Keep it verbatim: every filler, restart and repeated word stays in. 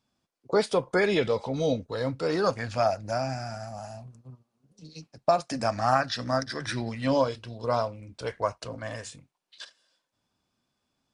Questo periodo comunque è un periodo che va da, parte da maggio, maggio-giugno e dura un tre quattro mesi.